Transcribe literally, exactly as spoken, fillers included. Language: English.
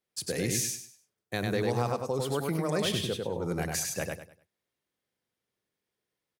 space, and they will have a close working relationship over the next decade.